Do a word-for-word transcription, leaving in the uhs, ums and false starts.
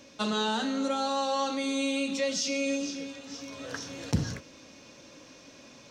من را می کشی